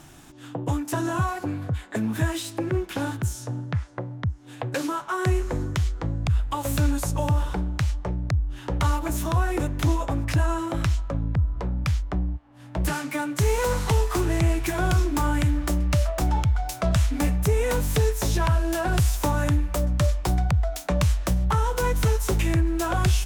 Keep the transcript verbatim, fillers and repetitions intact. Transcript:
Unterlagen im rechten Platz, immer ein offenes Ohr, Arbeitsfreude pur und klar. Dank an dir, oh Kollege mein, mit dir fühlt sich alles fein.